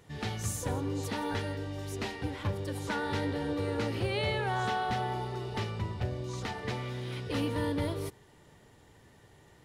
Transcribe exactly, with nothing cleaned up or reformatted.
Sometimes you have to find a new hero, even if